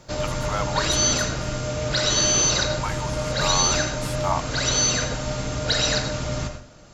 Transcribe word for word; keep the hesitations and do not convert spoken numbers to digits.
Different collaborations. Michael, non-stop.